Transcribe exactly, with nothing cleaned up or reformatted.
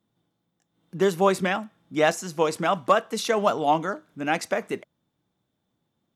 There's voicemail. Yes, there's voicemail, but the show went longer than I expected.